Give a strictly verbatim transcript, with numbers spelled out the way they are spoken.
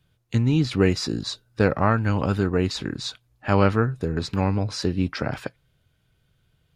In these races, there are no other racers, however there is normal city traffic.